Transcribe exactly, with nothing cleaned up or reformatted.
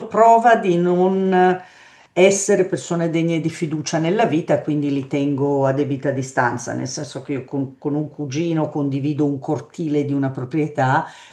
prova di non essere persone degne di fiducia nella vita, quindi li tengo a debita distanza, nel senso che io con, con un cugino condivido un cortile di una proprietà,